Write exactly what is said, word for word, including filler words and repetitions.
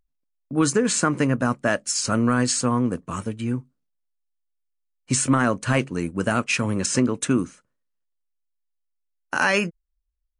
Was there something about that sunrise song that bothered you?" He smiled tightly without showing a single tooth. I